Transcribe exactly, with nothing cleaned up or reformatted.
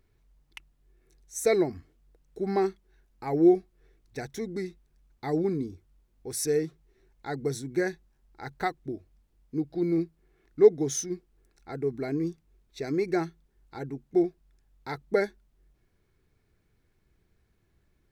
Selom, Kuma, Awo, Dzatsugbi, Awuni, Osei, Agbezuge, Akakpo, Nukunu, Logosu, Adoblanui, Tsiamiga, Aɖukpo, Akpe,